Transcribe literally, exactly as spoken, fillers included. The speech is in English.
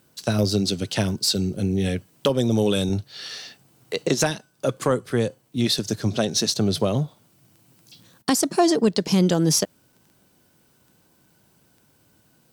thousands of accounts and, and you know, dobbing them all in. Is that appropriate use of the complaint system as well? I suppose it would depend on the